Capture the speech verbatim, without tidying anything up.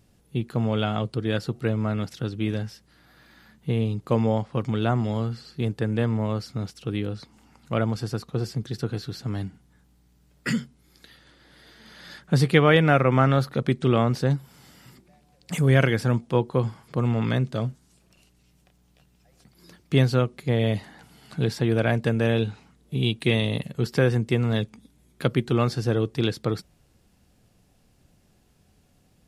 y como la autoridad suprema en nuestras vidas, y cómo formulamos y entendemos nuestro Dios. Oramos estas cosas en Cristo Jesús. Amén. Así que vayan a Romanos capítulo once y voy a regresar un poco por un momento. Pienso que les ayudará a entender el, y que ustedes entiendan el capítulo once será útil para ustedes.